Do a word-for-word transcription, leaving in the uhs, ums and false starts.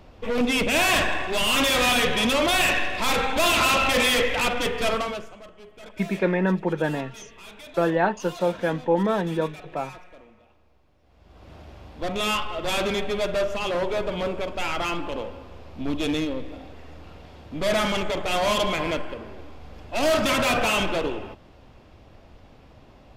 पूंजी है वो आने वाले दिनों में हर पल आपके लिए आपके चरणों में समर्पित कर típicament empordanès, però allà se sol fer amb poma en lloc de pa. वरना राजनीति में दस साल हो गए तो मन करता है आराम करो, मुझे नहीं होता, मेरा मन करता है और मेहनत करो और ज्यादा काम करो।